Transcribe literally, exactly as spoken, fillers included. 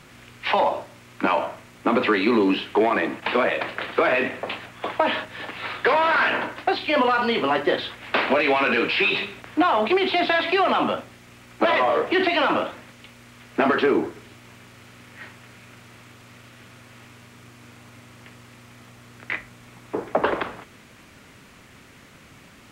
Four. No. Number three, you lose. Go on in. Go ahead. Go ahead. What? Go on! Let's gamble odd and even like this. What do you want to do, cheat? No, give me a chance to ask you a number. Go ahead. No. You take a number. Number two.